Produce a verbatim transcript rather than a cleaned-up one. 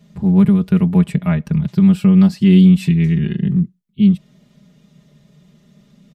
обговорювати робочі айтеми, тому що у нас є інші, інші